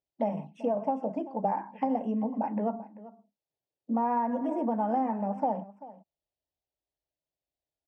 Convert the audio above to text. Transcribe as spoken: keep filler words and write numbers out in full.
để chiều theo sở thích của bạn hay là ý muốn của bạn được. Mà những cái gì mà nó làm nó phải